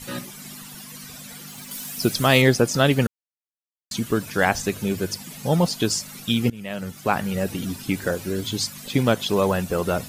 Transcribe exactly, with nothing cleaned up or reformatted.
So to my ears, that's not even a super drastic move. That's almost just evening out and flattening out the E Q card. There's just too much low-end build-up.